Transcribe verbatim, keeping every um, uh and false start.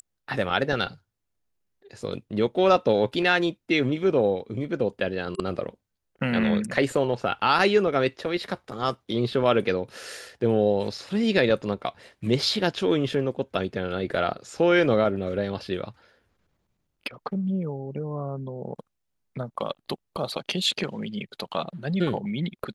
あ、でもあれだな。そう、旅行だと沖縄に行って海ぶどう、海ぶどうってあるじゃん、なんだろう。あの、うん。海藻のさ、ああいうのがめっちゃ美味しかったなって印象はあるけど、でも、それ以外だとなんか、飯が超印象に残ったみたいなのないから、そういうのがあるのは羨ましいわ。逆に俺はあの、なんかどっかさ、景色を見に行くとか、何かをうん。見に行く